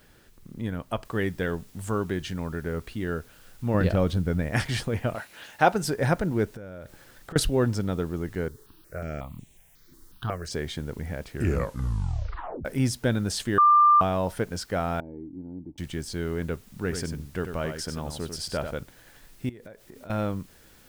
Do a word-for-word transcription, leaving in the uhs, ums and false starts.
you know, upgrade their verbiage in order to appear more yeah. intelligent than they actually are. Happens. It happened with uh, Chris Warden's another really good um, conversation that we had here. Yeah. Uh, he's been in the sphere for a while, fitness guy, you know, into jiu-jitsu, into racing, racing dirt, dirt bikes, and all, and all sorts, sorts of stuff. stuff. And he, um,